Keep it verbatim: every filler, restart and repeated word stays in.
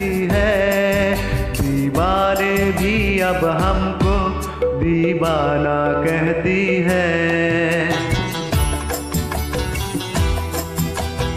है, दीवाने भी अब हमको दीवाना कहती है।